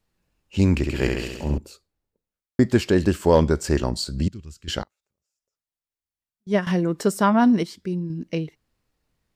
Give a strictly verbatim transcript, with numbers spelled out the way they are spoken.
hingekriegt. Und bitte stell dich vor und erzähl uns, wie du das geschafft hast. Ja, hallo zusammen, ich bin Elke